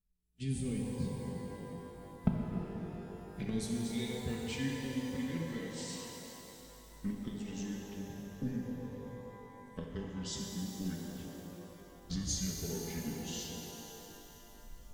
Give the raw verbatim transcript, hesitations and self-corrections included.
dezoito. E nós vamos ler a partir do primeiro verso. Lucas dezoito, um até o versículo oito. Diz assim a palavra de Deus.